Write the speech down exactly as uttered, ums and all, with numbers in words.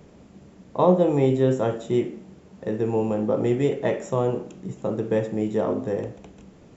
all the majors are cheap at the moment but maybe Exxon is not the best major out there